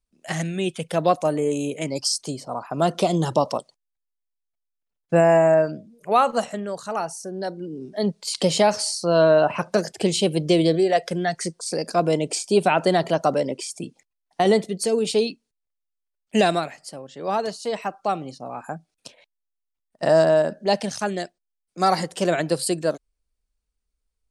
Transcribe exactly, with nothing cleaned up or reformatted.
أهميته كبطل إن إكس تي صراحة ما كأنه بطل. فواضح إنه خلاص إن أنت كشخص حققت كل شيء في الدبليو دبليو لكن ناقصك لقب إن إكس تي فعطيناك لقب إن إكس تي. هل أنت بتسوي شيء؟ لا ما راح تسوي شيء، وهذا الشيء حطمني صراحة. أه لكن خلنا ما راح نتكلم عن دوف زيجلر